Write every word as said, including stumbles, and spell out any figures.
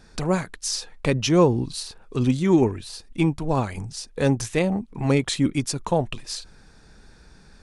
directs, cajoles, lures, entwines, and then makes you its accomplice.